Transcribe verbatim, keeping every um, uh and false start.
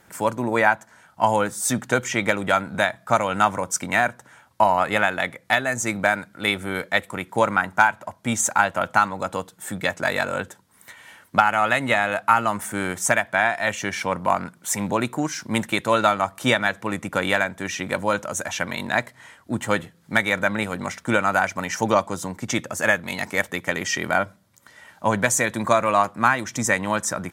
fordulóját, ahol szűk többséggel ugyan, de Karol Nawrocki nyert, a jelenleg ellenzékben lévő egykori kormánypárt, a PiS által támogatott független jelölt. Bár a lengyel államfő szerepe elsősorban szimbolikus, mindkét oldalnak kiemelt politikai jelentősége volt az eseménynek, úgyhogy megérdemli, hogy most külön adásban is foglalkozzunk kicsit az eredmények értékelésével. Ahogy beszéltünk arról a május tizennyolcadikán